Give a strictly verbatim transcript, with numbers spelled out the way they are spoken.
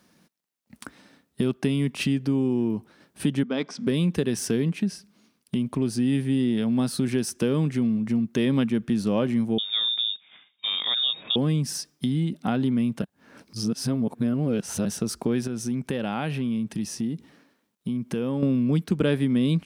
eu tenho tido feedbacks bem interessantes, inclusive uma sugestão de um, de um tema de episódio envolvendo e alimentação. Essas coisas interagem entre si. Então, muito brevemente,